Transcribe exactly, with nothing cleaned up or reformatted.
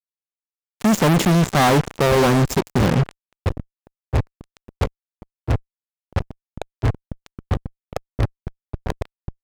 two seven three five four one six nine.